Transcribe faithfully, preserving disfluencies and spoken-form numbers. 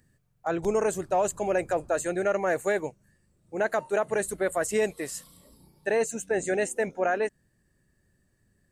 algunos resultados como la incautación de un arma de fuego, una captura por estupefacientes, tres suspensiones temporales